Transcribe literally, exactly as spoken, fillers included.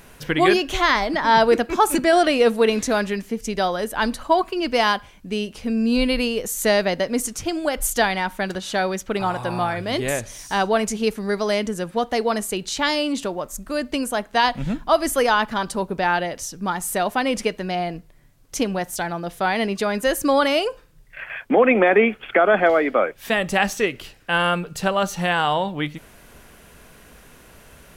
It's pretty well, good. Well, you can uh, with a possibility of winning two hundred fifty dollars. I'm talking about the community survey that Mister Tim Whetstone, our friend of the show, is putting on oh, at the moment. Yes. Uh, wanting to hear from Riverlanders of what they want to see changed or what's good, things like that. Mm-hmm. Obviously, I can't talk about it myself. I need to get the man Tim Whetstone on the phone, and he joins us. Morning. Morning, Maddie. Scudder, how are you both? Fantastic. Um, tell us how we can...